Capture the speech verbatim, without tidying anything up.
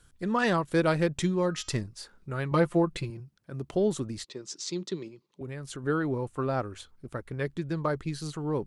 In my outfit I had two large tents, nine by fourteen, and the poles of these tents, it seemed to me, would answer very well for ladders if I connected them by pieces of rope.